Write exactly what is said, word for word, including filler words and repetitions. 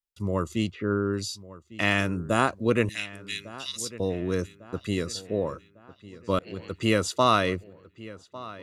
more features, and that wouldn't have been possible with the P S four. But with the P S five,